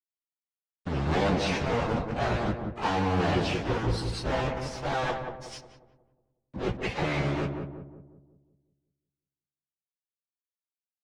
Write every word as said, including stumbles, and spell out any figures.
Unnatural sex became